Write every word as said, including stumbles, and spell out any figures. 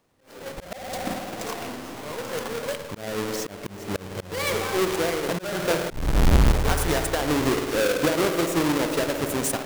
Five seconds later. As we are standing here, we are not facing north, we are not facing south.